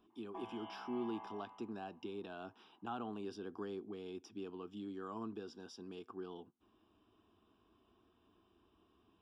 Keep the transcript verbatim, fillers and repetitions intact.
You know, if you're truly collecting that data, not only is it a great way to be able to view your own business and make real